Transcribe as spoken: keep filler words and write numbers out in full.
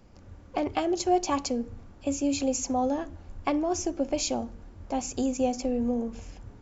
An amateur tattoo is usually smaller and more superficial, thus easier to remove.